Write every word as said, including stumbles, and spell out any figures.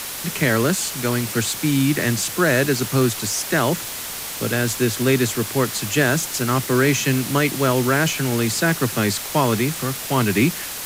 careless, going for speed and spread as opposed to stealth, but as this latest report suggests, an operation might well rationally sacrifice quality for quantity,